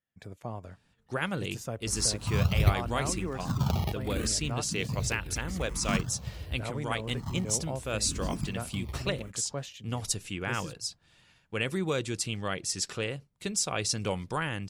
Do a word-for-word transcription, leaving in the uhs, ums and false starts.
to the Father. Grammarly is a secure A I writing partner that works seamlessly across apps and websites and can write an instant first draft in a few clicks, not a few hours. When every word your team writes is clear, concise and on brand,